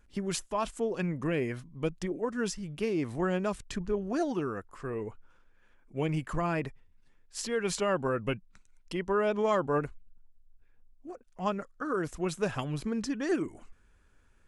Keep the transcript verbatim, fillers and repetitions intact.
He was thoughtful and grave, but the orders he gave were enough to bewilder a crew. When he cried, "Steer to starboard, but keep her at larboard," what on earth was the helmsman to do?